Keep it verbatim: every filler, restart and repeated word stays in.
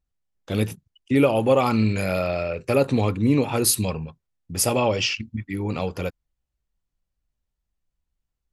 كانت التشكيله عباره عن ثلاث مهاجمين وحارس مرمى ب سبعة وعشرين مليون او ثلاثة.